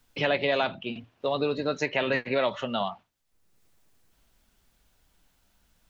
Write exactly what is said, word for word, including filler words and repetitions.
খেলা খেলে লাভ কি? তোমাদের উচিত হচ্ছে খেলা থেকে এবার অপশন নেওয়া।